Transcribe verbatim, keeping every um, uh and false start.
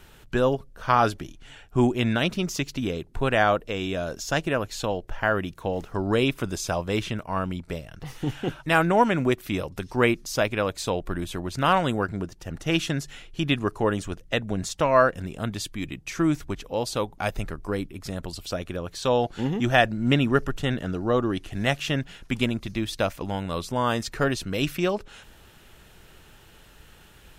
Bill Cosby, who in nineteen sixty-eight put out a uh, psychedelic soul parody called Hooray for the Salvation Army Band. Now, Norman Whitfield, the great psychedelic soul producer, was not only working with the Temptations, he did recordings with Edwin Starr and The Undisputed Truth, which also I think are great examples of psychedelic soul. Mm-hmm. You had Minnie Riperton and the Rotary Connection beginning to do stuff along those lines. Curtis Mayfield.